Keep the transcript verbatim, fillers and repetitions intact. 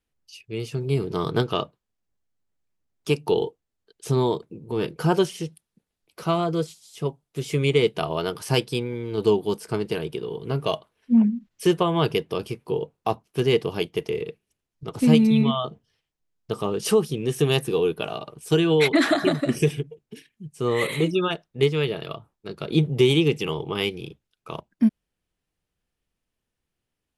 シミュレーションゲームな。なんか、結構、その、ごめん、カードシュ、カードショップシミュレーターはなんか最近の動向をつかめてないけど、なんか、うん。スーパーマーケットは結構アップデート入ってて、なんかへ最近え。は、だから商品盗むやつがおるから、それを検知する。その、レジ前、レジ前じゃないわ。なんか、い出入り口の前に、なんか、うん